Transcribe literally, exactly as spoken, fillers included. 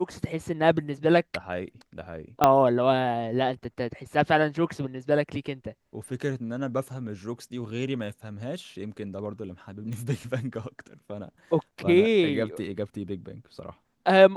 جوكس تحس انها بالنسبه لك. ده حقيقي ده حقيقي. اه اللي هو لا انت انت تحسها فعلا جوكس بالنسبه لك ليك انت. وفكره ان انا بفهم الجوكس دي وغيري ما يفهمهاش، يمكن ده برضو اللي محببني في بيج بانج اكتر. فانا فانا اوكي. اجابتي اجابتي بيج بانج بصراحه. أم